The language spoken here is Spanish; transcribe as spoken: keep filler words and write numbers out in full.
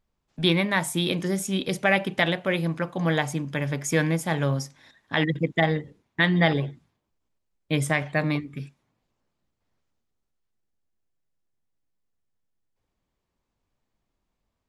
Vienen así, entonces sí, es para quitarle, por ejemplo, como las imperfecciones a los, al vegetal. Ándale, exactamente.